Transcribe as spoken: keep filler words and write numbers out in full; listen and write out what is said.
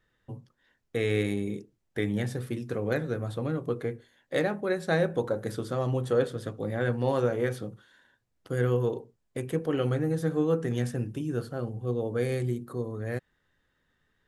eh, tenía ese filtro verde, más o menos, porque era por esa época que se usaba mucho eso, se ponía de moda y eso. Pero es que por lo menos en ese juego tenía sentido, ¿sabes? Un juego bélico,